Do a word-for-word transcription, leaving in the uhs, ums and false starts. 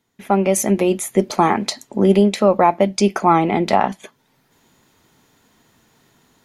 A fungus invades the plant, leading to a rapid decline and death.